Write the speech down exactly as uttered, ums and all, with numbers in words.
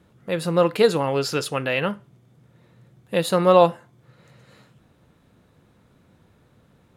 Maybe some little kids want to listen to this one day, you know? Maybe some little